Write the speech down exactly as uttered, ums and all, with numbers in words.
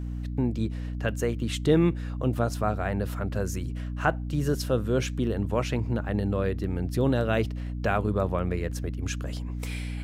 die tatsächlich stimmen und was war reine Fantasie. Hat dieses Verwirrspiel in Washington eine neue Dimension erreicht? Darüber wollen wir jetzt mit ihm sprechen.